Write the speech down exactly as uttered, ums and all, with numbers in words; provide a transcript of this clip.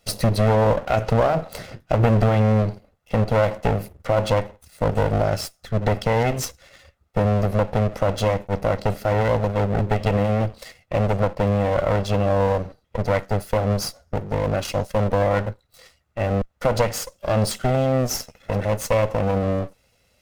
studio Atoa. I've been doing interactive project for the last two decades. Been developing project with Arcade Fire at the very beginning and developing uh, original interactive films with the National Film Board and projects on screens, in headset, and in